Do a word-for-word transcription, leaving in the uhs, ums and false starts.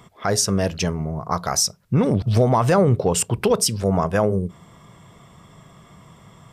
hai să mergem acasă. Nu, vom avea un cost, cu toții vom avea un